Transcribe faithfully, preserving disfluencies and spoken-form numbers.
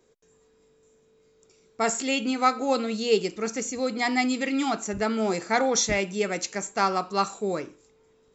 Последний вагон уедет. Просто сегодня она не вернется домой. Хорошая девочка стала плохой.